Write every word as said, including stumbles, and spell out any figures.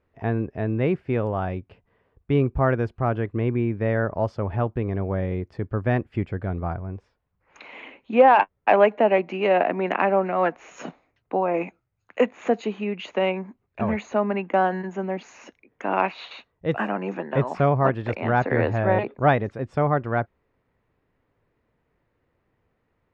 and and they feel like being part of this project, maybe they're also helping in a way to prevent future gun violence. Yeah, I like that idea. I mean, I don't know. It's, boy, it's such a huge thing. And oh, there's so many guns, and there's, gosh, it's, I don't even know. It's so hard to just wrap your is, head. Right? right, it's it's so hard to wrap